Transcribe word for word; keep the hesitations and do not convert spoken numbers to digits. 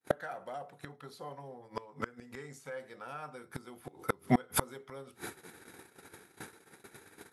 acabar, porque o pessoal não, não ninguém segue nada, quer dizer, eu vou fazer planos